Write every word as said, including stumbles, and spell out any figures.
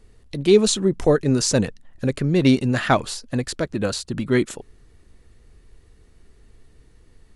It gave us a report in the Senate and a committee in the House and expected us to be grateful.